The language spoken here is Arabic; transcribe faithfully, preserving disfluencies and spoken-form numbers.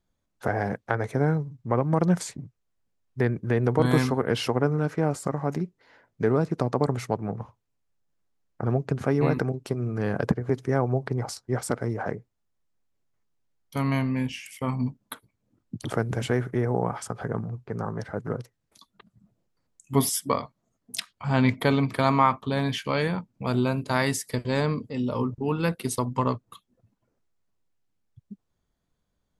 فانا كده بدمر نفسي. لان لان برضو تمام. الشغل الشغلانه اللي انا فيها الصراحه دي دلوقتي تعتبر مش مضمونه. انا ممكن في اي وقت مم. ممكن اترفد فيها، وممكن يحصل يحصل اي حاجه. تمام ماشي فاهمة. فانت شايف ايه هو احسن حاجه ممكن اعملها دلوقتي؟ بص بقى، هنتكلم كلام عقلاني شوية ولا انت عايز كلام اللي اقوله لك يصبرك؟